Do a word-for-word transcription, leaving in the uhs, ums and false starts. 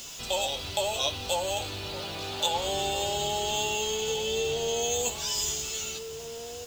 Oh, oh, oh, oh.